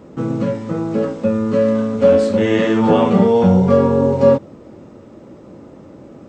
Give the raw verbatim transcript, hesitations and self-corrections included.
Mas meu amor,